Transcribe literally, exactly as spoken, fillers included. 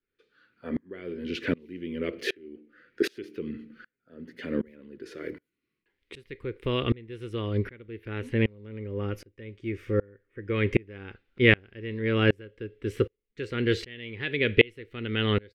um, rather than just kind of leaving it up to the system um, to kind of randomly decide. Just a quick follow. I mean, this is all incredibly fascinating. We're learning a lot, so thank you for, for going through that. Yeah, I didn't realize that the, this just understanding, having a basic fundamental understanding